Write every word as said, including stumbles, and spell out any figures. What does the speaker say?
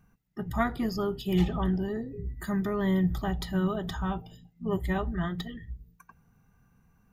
The park is located on the Cumberland Plateau atop Lookout Mountain.